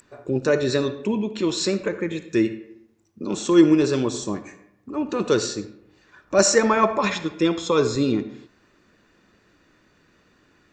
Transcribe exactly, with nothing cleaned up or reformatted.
contradizendo tudo o que eu sempre acreditei. Não sou imune às emoções. Não tanto assim. Passei a maior parte do tempo sozinha.